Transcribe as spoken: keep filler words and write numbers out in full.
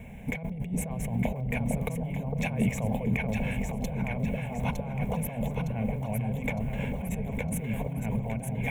ครับมีพี่สาวสองคนครับแล้วก็มีน้องชายอีกสองคนครับสองคนครับพาทั้งสองคนมาหาคุณหมอได้ครับไม่ใช่กับทั้งสี่คนมาหาคุณหมอได้